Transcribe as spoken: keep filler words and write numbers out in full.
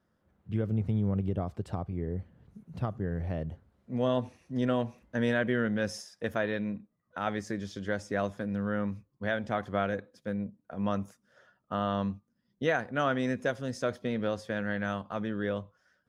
Do you have anything you want to get off the top of your top of your head? Well, you know, I mean, I'd be remiss if I didn't obviously just address the elephant in the room. We haven't talked about it. It's been a month. Um, yeah, no, I mean, it definitely sucks being a Bills fan right now. I'll be real.